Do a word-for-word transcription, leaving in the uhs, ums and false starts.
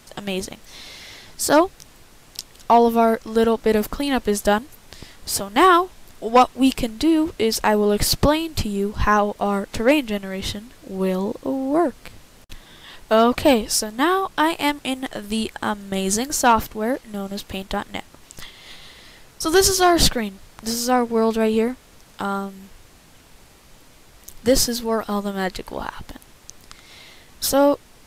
amazing. So all of our little bit of cleanup is done. So now what we can do is I will explain to you how our terrain generation will work. Okay, so now I am in the amazing software known as paint dot net. So this is our screen. This is our world right here. Um, this is where all the magic will happen. So